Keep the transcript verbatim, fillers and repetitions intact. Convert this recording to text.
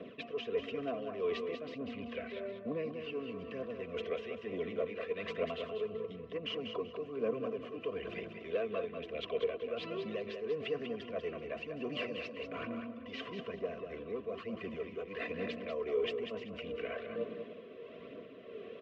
Nuestro selecciona Oleoesteva sin filtrar, una edición limitada de nuestro aceite de oliva virgen extra más joven, intenso y con todo el aroma del fruto verde, el alma de nuestras cooperativas y la excelencia de nuestra denominación de origen Esteva. Disfruta ya del nuevo aceite de oliva virgen extra Oleoesteva sin filtrar.